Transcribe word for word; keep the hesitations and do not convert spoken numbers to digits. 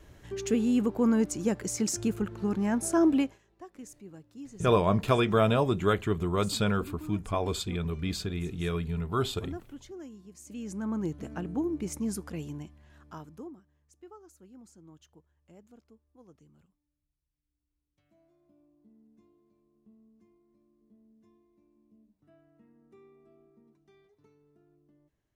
що її виконують як сільські фольклорні ансамблі, так і співаки. Hello, I'm Kelly Brownell, the director of the Rudd Center for Food Policy and Obesity at Yale University. Вона включила її в свій знаменитий альбом «Пісні з України», а вдома співала своєму синочку Едварду Володимиру.